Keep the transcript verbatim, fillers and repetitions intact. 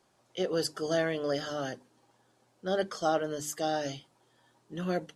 It was glaringly hot. Not a cloud in the sky, nor a